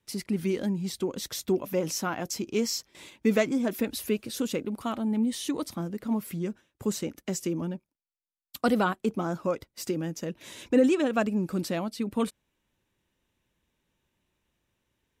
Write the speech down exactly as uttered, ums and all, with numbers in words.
faktisk leveret en historisk stor valgsejr til S. Ved valget i halvfems fik Socialdemokraterne nemlig syvogtredive komma fire procent af stemmerne. Og det var et meget højt stemmeantal. Men alligevel var det den konservative Poul